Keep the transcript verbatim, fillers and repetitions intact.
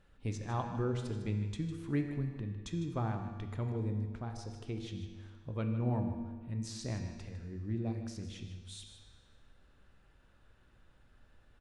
His outbursts have been too frequent and too violent to come within the classification of a normal and sanitary relaxation.